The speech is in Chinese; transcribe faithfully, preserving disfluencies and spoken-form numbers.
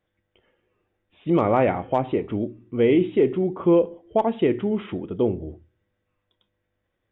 喜马拉雅花蟹蛛为蟹蛛科花蟹蛛属的动物。